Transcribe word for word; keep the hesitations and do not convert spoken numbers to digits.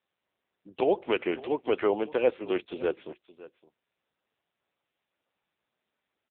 Druckmittel, Druckmittel, um Interessen durchzusetzen.